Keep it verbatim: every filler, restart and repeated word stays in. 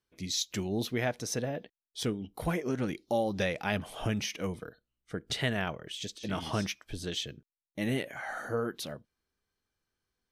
these stools we have to sit at. So quite literally all day, I am hunched over for ten hours, just Jeez. in a hunched position. And it hurts our